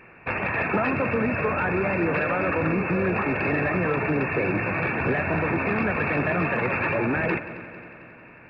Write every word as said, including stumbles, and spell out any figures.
Vamos a tu disco A Diario, grabado con Beat Music en el año dos mil seis. La composición la presentaron tres, el Mike.